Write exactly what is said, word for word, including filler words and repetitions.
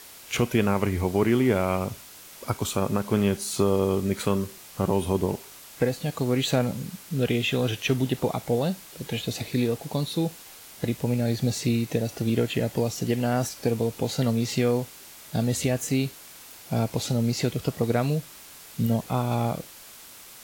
čo tie návrhy hovorili a ako sa nakoniec Nixon rozhodol. Presne ako hovoríš, sa riešilo, že čo bude po Apole, pretože to sa chýlilo ku koncu. Pripomínali sme si teraz to výročie Apollo sedemnásť, ktoré bolo poslednou misiou na mesiaci a poslednou misiou tohto programu. No a